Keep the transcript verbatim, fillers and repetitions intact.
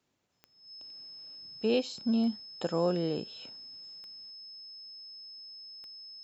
песни троллей